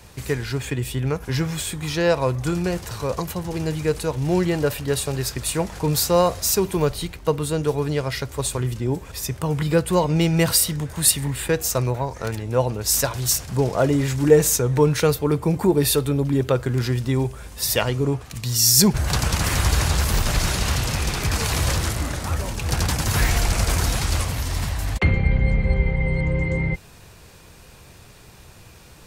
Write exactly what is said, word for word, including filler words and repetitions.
lesquels je fais les films. Je vous suggère de mettre en favori navigateur mon lien d'affiliation en description. Comme ça, c'est automatique, pas besoin de revenir à chaque fois sur les vidéos. C'est pas obligatoire, mais merci beaucoup si vous le faites, ça me rend un énorme service. Bon, allez, je vous laisse, bonne chance pour le concours et surtout n'oubliez pas que le jeu vidéo, c'est rigolo. Bisous.